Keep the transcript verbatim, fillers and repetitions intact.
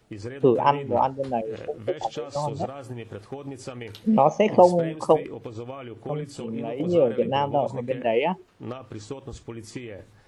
thử ăn đồ ăn bên này cũng rất là ngon đấy. Nó sẽ không không không chỉ lấy nhiều ở Việt Nam đâu, ở bên đấy á